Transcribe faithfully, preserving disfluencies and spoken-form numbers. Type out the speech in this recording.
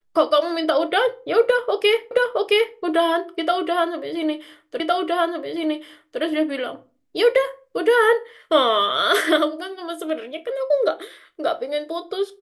Kok kamu minta udahan? Ya udah, oke, udah, oke, udahan. Kita udahan sampai sini. Terus kita udahan sampai sini. Terus dia bilang, ya udah, udahan. Ah, aku kan sama sebenarnya kan aku nggak nggak pengen putus